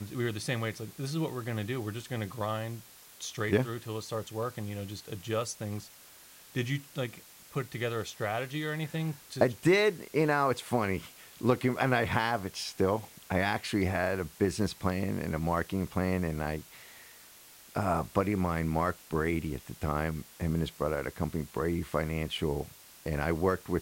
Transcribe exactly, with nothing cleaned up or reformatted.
we were the same way. It's like, this is what we're going to do. We're just going to grind straight yeah. through till it starts working, you know, just adjust things. Did you like put together a strategy or anything? To... I did. You know, it's funny looking, and I have it still. I actually had a business plan and a marketing plan, and I, uh, buddy of mine, Mark Brady at the time, him and his brother had a company, Brady Financial, and I worked with